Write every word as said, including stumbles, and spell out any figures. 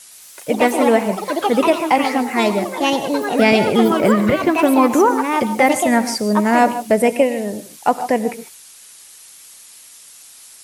الدرس الواحد، فدي كانت ارخم حاجه. يعني يعني ال- الرخم في الموضوع الدرس نفسه، ان انا بذاكر اكتر بكتير